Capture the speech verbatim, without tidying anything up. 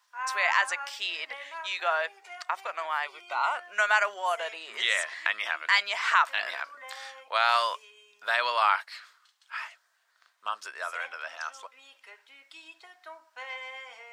It's where as a kid you go, I've gotten away with that, no matter what it is. Yeah, and you haven't. And you haven't. And you haven't. Well, they were like, hey, Mum's at the other end of the house.